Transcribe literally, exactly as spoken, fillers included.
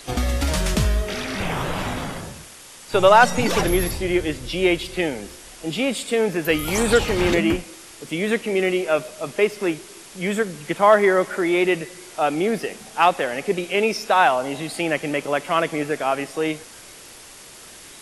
So the last piece of the Music Studio is G H Tunes. And G H Tunes is a user community. It's a user community of, of basically user Guitar Hero created uh, music out there. And it could be any style. And as you've seen, I can make electronic music, obviously.